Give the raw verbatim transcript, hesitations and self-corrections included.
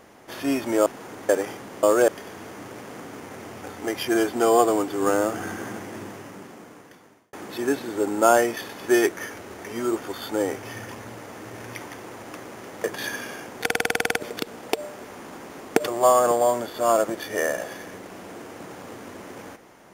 sees me already. Already. Let's make sure there's no other ones around. See, this is a nice, thick, beautiful snake. It's the line along the side of its head.